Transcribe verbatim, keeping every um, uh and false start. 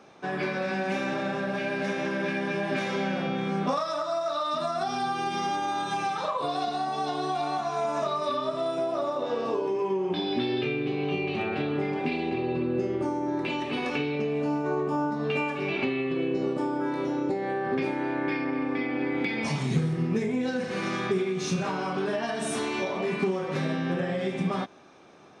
És rám lesz, amikor nem rejt már.